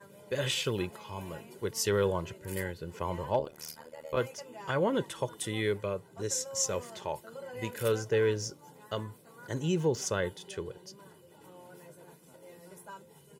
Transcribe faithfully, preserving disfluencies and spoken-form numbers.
especially common with serial entrepreneurs and founderholics. But I want to talk to you about this self-talk because there is um, an evil side to it.